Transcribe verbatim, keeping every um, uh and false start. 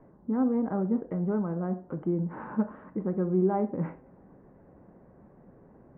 Yeah, man, I will just enjoy my life again. It's like a real life eh.